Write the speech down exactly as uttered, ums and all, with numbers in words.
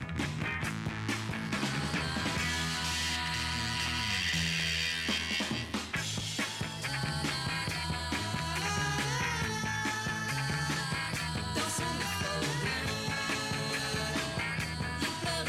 Dançando flor, e pra